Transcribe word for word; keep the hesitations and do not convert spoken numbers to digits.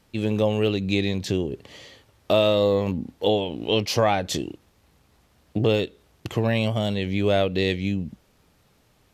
even gonna really get into it, um, or or try to. But Kareem Hunt, if you out there, if you